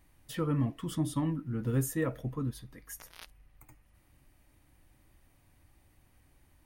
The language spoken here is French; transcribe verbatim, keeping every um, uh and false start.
assurément tous ensemble le dresser à propos de ce texte.